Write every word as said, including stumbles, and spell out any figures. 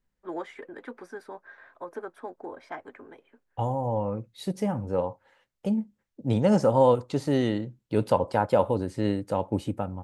螺旋的，就不是说哦这个错过了，下一个就没了。哦，是这样子哦。哎，你那个时候就是有找家教或者是找补习班吗？